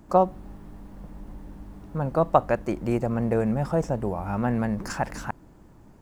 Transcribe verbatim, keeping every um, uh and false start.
ก็มันก็ปกติดีแต่มันเดินไม่ค่อยสะดวกครับมันมันขัดขัด